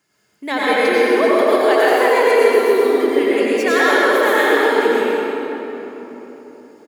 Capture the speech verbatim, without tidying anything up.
నా బెడ్రూమ్‌లో ఒక పసితల్లి చేతులతో ఉంటుందంటే చాలా ఉత్సాహంగా ఉంది.